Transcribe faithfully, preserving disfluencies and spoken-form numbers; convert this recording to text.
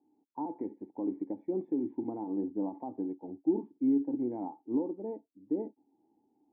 A aquestes qualificacions se li sumaran les de la fase de concurs i determinarà l'ordre de